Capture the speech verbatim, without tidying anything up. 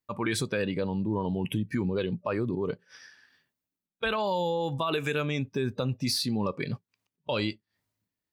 la poliesoterica non durano molto di più, magari un paio d'ore, però vale veramente tantissimo la pena. Poi